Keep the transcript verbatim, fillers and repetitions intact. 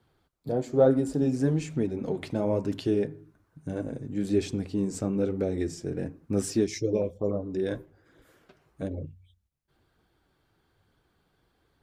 Ya şu belgeseli izlemiş miydin? Okinawa'daki e, yüz yaşındaki insanların belgeseli. Nasıl yaşıyorlar falan diye. Evet.